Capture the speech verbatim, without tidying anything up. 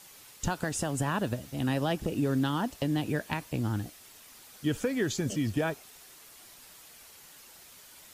talk ourselves out of it. And I like that you're not and that you're acting on it. You figure since he's got